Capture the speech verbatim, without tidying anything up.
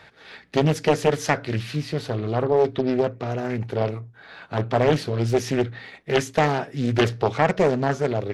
Tienes que hacer sacrificios a lo largo de tu vida para entrar al paraíso, es decir, esta, y despojarte además de la